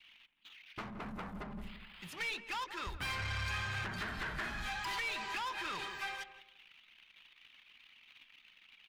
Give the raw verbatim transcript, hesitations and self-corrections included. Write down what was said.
It's me, Goku! It's me, Goku!